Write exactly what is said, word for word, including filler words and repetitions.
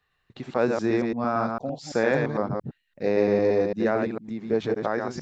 que fazer uma conserva é, de, ali- de vegetais assim